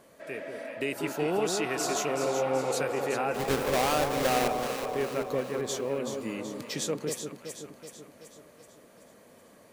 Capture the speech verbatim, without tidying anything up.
dei tifosi che si sono sacrificati per farla, per raccogliere soldi. Ci sono questi